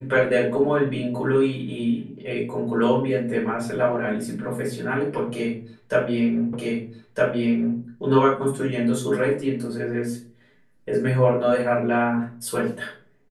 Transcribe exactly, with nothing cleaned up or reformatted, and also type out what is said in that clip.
perder como el vínculo y, y, eh, con Colombia en temas laborales y profesionales, porque también, que también uno va construyendo su red y entonces es, es mejor no dejarla suelta.